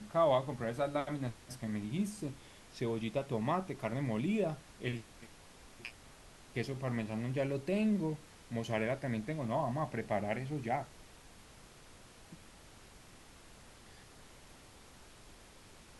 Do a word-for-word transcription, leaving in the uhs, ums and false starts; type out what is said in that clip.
acá, voy a comprar esas láminas que me dijiste, cebollita, tomate, carne molida, el queso parmesano ya lo tengo, mozzarella también tengo. No, vamos a preparar eso ya.